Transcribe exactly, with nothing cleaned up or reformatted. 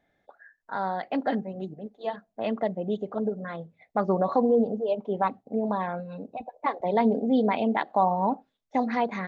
Ờ, em cần phải nghỉ bên kia và em cần phải đi cái con đường này, mặc dù nó không như những gì em kỳ vọng, nhưng mà em vẫn cảm thấy là những gì mà em đã có trong hai tháng